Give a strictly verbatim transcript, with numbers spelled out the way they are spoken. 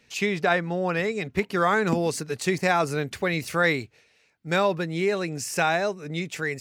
Tuesday morning and pick your own horse at the two thousand twenty-three Melbourne Yearling Sale, the Nutrien